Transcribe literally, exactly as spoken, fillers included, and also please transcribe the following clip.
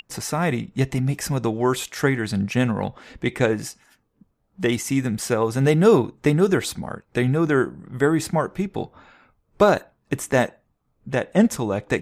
society, yet they make some of the worst traders in general because they see themselves and they know, they know they're smart. They know they're very smart people, but it's that, that intellect that